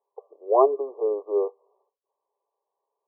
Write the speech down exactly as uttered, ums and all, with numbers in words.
one behavior